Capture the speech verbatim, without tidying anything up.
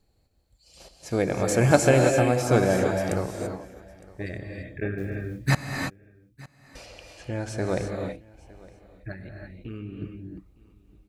すごいね。まあ、それはそれで楽しそうでありますけど。えー、うん。それはすごい。はい。うん。